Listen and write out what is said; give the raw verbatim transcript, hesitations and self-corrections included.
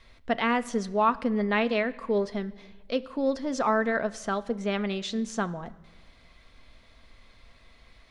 But as his walk in the night air cooled him, it cooled his ardor of self-examination somewhat.